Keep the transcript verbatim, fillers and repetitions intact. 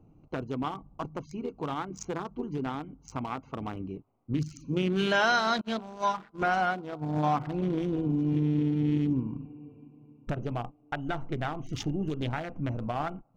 तर्जमा और तफसीर कुरान सिरातुल जिनान समाअत फरमाएंगे। बिस्मिल्लाहिर्रहमानिर्रहीम। तर्जमा, अल्लाह के नाम से शुरू जो निहायत मेहरबान